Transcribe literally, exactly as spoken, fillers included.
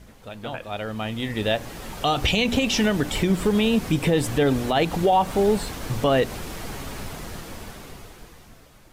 Glad, no, glad I reminded you to do that. Uh, pancakes are number two for me because they're like waffles, but